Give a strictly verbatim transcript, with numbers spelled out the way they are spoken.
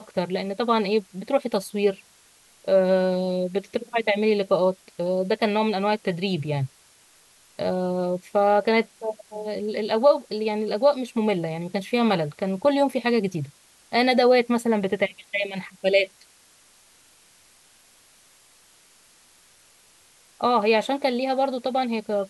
اكتر، لان طبعا ايه بتروحي تصوير، آه بتروحي تعملي لقاءات، آه ده كان نوع من انواع التدريب يعني. آه فكانت آه الاجواء يعني الاجواء مش ممله، يعني ما كانش فيها ملل، كان كل يوم في حاجه جديده. آه ندوات مثلا بتتعمل دايما، حفلات. اه هي عشان كان ليها برضو طبعا، هي